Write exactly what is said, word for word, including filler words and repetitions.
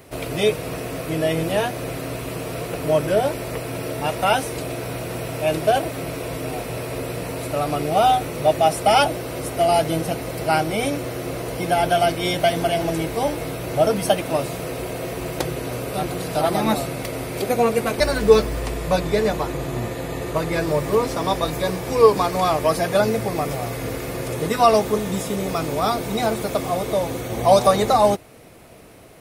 Jadi pindahinnya mode atas, enter. Setelah manual, Bapak start. Setelah genset running, tidak ada lagi timer yang menghitung, baru bisa di close. Secara manual. Mas, kita kalau kita kan ada dua bagian ya Pak, bagian modul sama bagian full manual. Kalau saya bilang ini full manual. Jadi walaupun di sini manual, ini harus tetap auto. Autonya itu auto.